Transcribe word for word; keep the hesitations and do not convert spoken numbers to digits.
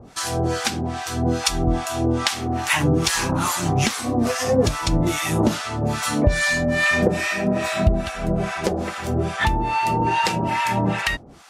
And now you will live.